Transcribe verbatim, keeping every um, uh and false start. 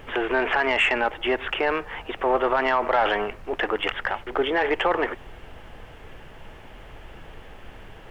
znęcania się nad dzieckiem i spowodowania obrażeń u tego dziecka. W godzinach wieczornych